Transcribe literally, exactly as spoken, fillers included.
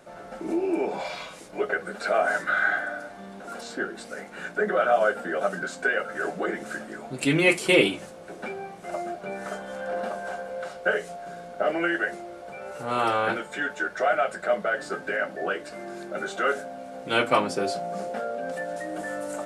Ooh, look at the time. Seriously, think about how I feel having to stay up here waiting for you. Give me a key. Hey, I'm leaving. Uh, In the future, try not to come back so damn late. Understood? No promises.